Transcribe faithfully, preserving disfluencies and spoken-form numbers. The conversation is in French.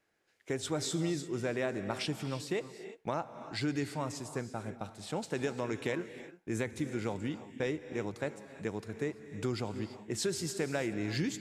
Qu'elle soit soumise aux aléas des marchés financiers. Moi, je défends un système par répartition, c'est-à-dire dans lequel les actifs d'aujourd'hui payent les retraites des retraités d'aujourd'hui. Et ce système-là, il est juste.